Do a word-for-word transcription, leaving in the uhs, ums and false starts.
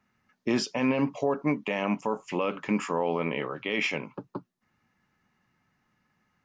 is an important dam for flood control and irrigation.